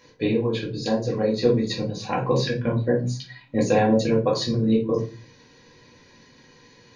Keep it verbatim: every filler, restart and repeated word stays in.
P, which represents the ratio between a circle's circumference and its diameter approximately equal.